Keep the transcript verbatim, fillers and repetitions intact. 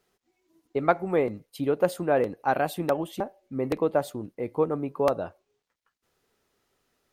Emakumeen txirotasunaren arrazoi nagusia mendekotasun ekonomikoa da.